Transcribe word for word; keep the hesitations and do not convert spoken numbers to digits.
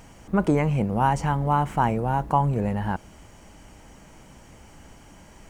เมื่อกี้ยังเห็นว่าช่างว่าไฟว่ากล้องอยู่เลยนะครับ